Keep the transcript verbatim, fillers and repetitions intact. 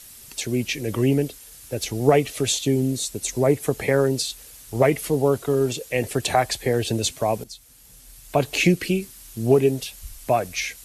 to reach an agreement that's right for students, that's right for parents, right for workers, and for taxpayers in this province. But C U P E wouldn't budge.